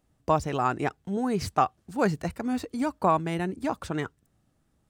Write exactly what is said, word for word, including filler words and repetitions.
Pasilaan ja muista voisit ehkä myös jakaa meidän jakson ja